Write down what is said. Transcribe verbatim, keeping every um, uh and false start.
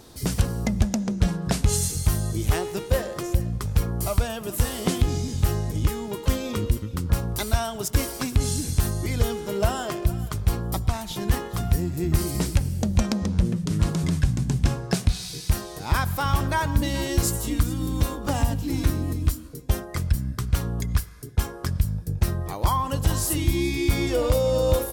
We had the best of everything. You were queen and I was king. We lived the life of passionately. I found I missed you badly. I wanted to see your